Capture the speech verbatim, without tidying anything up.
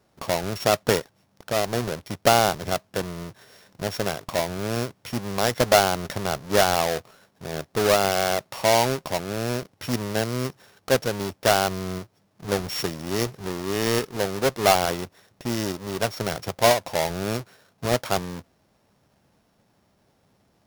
ของซาเตะก็ไม่เหมือนกีตาร์นะครับเป็นลักษณะของพินไม้กระดานขนาดยาวนะตัวท้องของพินนั้นก็จะมีการลงสีหรือลงลวดลายที่มีลักษณะเฉพาะของวัฒนธรรม